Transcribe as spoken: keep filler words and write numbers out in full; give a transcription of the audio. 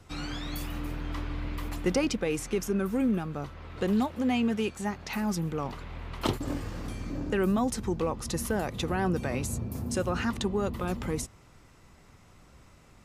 The database gives them a room number, but not the name of the exact housing block. There are multiple blocks to search around the base, so they'll have to work by a process.